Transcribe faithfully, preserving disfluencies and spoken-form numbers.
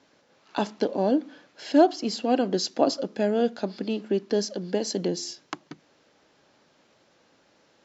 After all, Phelps is one of the sports apparel company's greatest ambassadors.